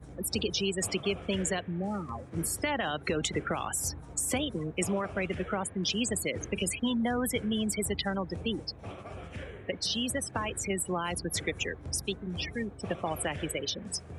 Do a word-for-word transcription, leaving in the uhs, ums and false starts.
wants to get Jesus to give things up now instead of go to the cross. Satan is more afraid of the cross than Jesus is because he knows it means his eternal defeat. But Jesus fights his lies with Scripture, speaking truth to the false accusations.